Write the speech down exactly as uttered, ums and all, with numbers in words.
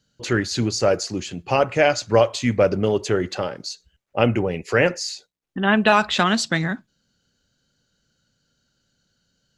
Military Suicide Solution podcast brought to you by the Military Times. I'm Dwayne France. And I'm Doc Shauna Springer.